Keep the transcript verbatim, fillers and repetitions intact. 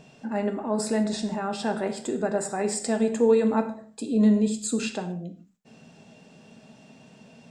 einem ausländischen Herrscher Rechte über das Reichsterritorium ab, die ihnen nicht zustanden.